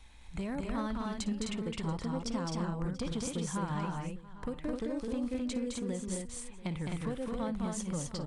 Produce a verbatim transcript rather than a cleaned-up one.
Thereupon he took her to the top of a tower prodigiously high, put her little finger to his lips, and her foot upon his foot.